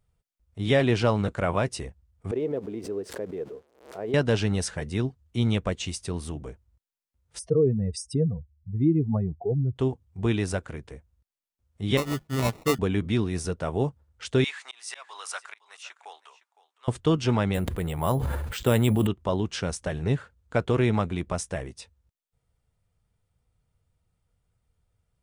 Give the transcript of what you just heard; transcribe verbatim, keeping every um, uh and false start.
Я лежал на кровати, время близилось к обеду, а я даже не сходил и не почистил зубы. Встроенные в стену, двери в мою комнату были закрыты. Я их не особо любил из-за того, что их нельзя было закрыть на щеколду, но в тот же момент понимал, что они будут получше остальных, которые могли поставить.